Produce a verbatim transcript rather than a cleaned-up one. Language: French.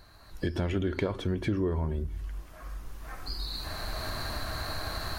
est un jeu de cartes multijoueur en ligne.